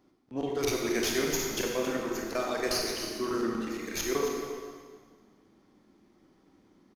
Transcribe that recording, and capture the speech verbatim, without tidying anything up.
Moltes aplicacions ja poden aprofitar aquesta estructura de notificació